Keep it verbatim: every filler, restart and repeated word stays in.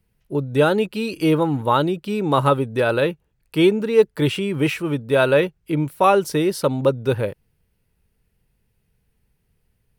उद्यानिकी एवं वानिकी महाविद्यालय केंद्रीय कृषि विश्वविद्यालय, इम्फाल से संबद्ध है।